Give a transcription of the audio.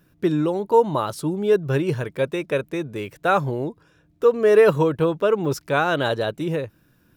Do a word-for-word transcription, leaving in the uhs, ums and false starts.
पिल्लों को मासूमियत भरी हरकतें करते देखता हूँ तो मेरे होठों पर मुस्कान आ जाती है।